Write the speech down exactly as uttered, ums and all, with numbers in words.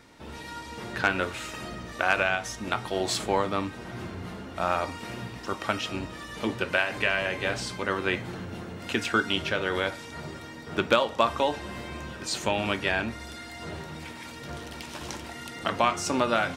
kind of badass knuckles for them, um, for punching out the bad guy, I guess, whatever the kids hurting each other with. The belt buckle is foam again. I bought some of that